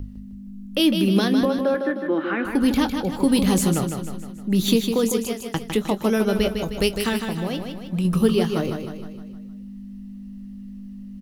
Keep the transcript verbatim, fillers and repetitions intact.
এই বিমানবন্দৰটোত বহাৰ সুবিধা অসুবিধাজনক, বিশেষকৈ যেতিয়া যাত্ৰীসকলৰ বাবে অপেক্ষাৰ সময় দীঘলীয়া হয়।